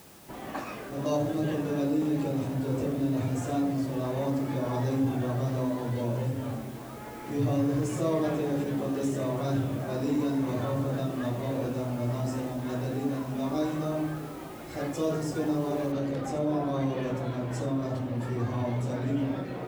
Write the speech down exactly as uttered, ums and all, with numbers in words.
اللهم كن لوليك الحجة بن الحسن صلواتك عليه وعلى آبائه في هذه الساعة وفي كل ساعة وليا وحافظا وقائدا وناصرا ودليلا معينا حتى تسكن أرضك سواء وتمتعهم فيها تليما